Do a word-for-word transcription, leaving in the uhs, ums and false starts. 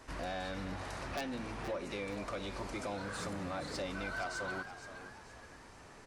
Um, depending what you're doing, because you could be going to something like, say, Newcastle.